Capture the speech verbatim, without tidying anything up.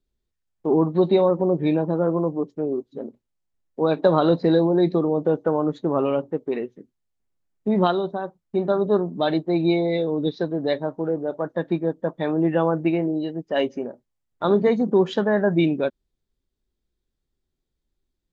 তো ওর প্রতি আমার কোনো ঘৃণা থাকার কোনো প্রশ্নই উঠছে না। ও একটা ভালো ছেলে বলেই তোর মতো একটা মানুষকে ভালো রাখতে পেরেছে। তুই ভালো থাক, কিন্তু আমি তোর বাড়িতে গিয়ে ওদের সাথে দেখা করে ব্যাপারটা ঠিক একটা ফ্যামিলি ড্রামার দিকে নিয়ে যেতে চাইছি না। আমি চাইছি তোর সাথে একটা দিন কাটাতে।